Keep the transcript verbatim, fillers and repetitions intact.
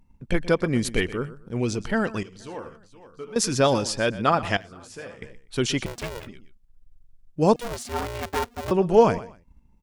picked up a newspaper and was apparently absorbed, but Missus Ellis had not had her say, so she continued. Walter was a little boy.